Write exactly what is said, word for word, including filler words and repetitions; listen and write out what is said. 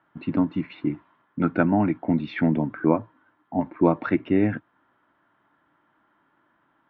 sont identifiées, notamment les conditions d'emploi, emploi précaire